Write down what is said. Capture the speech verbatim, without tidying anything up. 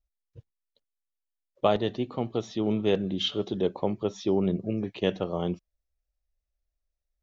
Bei der Dekompression werden die Schritte der Kompression in umgekehrter Reihenfolge.